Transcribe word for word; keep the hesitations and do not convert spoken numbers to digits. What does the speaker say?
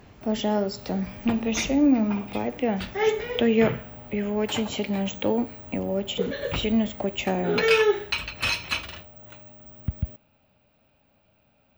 Пожалуйста, напиши моему папе, что я его очень сильно жду и очень сильно скучаю.